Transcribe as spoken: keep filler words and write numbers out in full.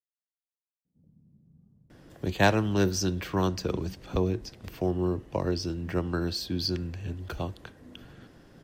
McAdam lives in Toronto with poet and former Barzin drummer Susan Hancock.